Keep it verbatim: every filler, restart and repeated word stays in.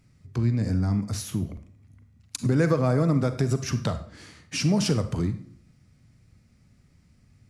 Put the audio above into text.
פרי נעלם אסור. בלב הרעיון עמדה תזה פשוטה. שמו של הפרי